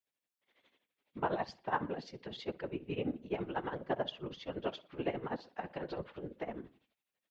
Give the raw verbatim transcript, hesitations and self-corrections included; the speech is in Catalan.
Malestar amb la situació que vivim i amb la manca de solucions als problemes a què ens enfrontem.